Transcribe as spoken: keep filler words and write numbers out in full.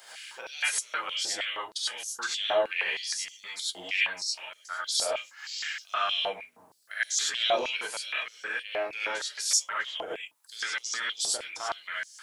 That's how it was, you know, fourteen hour days, evenings, weekends, all that kind of stuff. Um, so yeah, a little bit fed up with it, and uh, it's just like, because I was able to spend time with